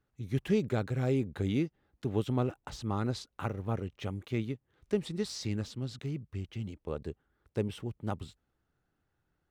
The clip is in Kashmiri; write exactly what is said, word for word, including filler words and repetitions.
یُتھُے گگرایہ گٔیہِ تہٕ وُزملہٕ اسمانس ارٕ ورٕ چمکییہِ تٔمۍ سٕندِس سینس منز گٔیہِ بے چینی پٲدٕ، تٔمِس ووتھ نبض۔